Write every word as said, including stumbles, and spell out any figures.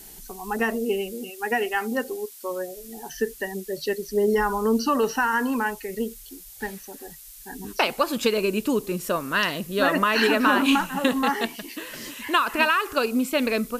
insomma magari, magari cambia tutto e a settembre ci risvegliamo non solo sani ma anche ricchi, pensa te. Eh, so. Beh, può succedere di tutto, insomma, eh. Io Beh, mai dire mai. Ormai, ormai. No, tra l'altro mi sembra impo-